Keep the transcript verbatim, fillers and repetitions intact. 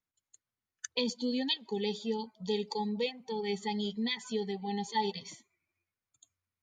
Estudió en el Colegio del Convento de San Ignacio de Buenos Aires.